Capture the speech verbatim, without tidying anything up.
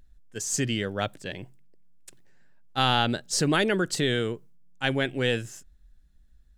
the city erupting. Um, so my number two, I went with